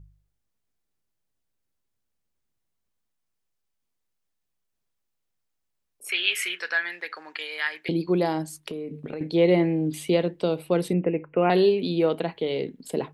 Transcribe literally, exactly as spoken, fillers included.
Sí, sí, totalmente. Como que hay películas que requieren cierto esfuerzo intelectual y otras que se las